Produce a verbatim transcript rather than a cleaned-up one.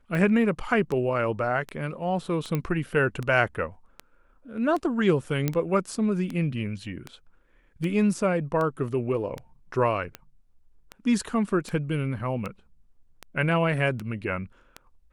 I had made a pipe a while back, and also some pretty fair tobacco. Not the real thing, but what some of the Indians use. The inside bark of the willow, dried. These comforts had been in the helmet. And now I had them again.